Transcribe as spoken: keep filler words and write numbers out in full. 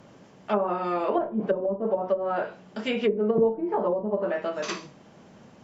uh what if the water bottle okay okay the location of the water bottle matters I think